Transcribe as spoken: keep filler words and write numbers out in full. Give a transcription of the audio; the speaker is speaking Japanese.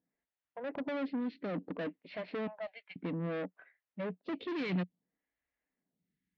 このところしましたとか言って写真が出てても、めっちゃ綺麗な